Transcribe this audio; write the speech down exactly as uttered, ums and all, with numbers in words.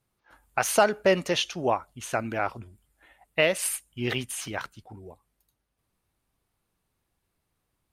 Azalpen testua izan behar du, ez iritzi artikulua.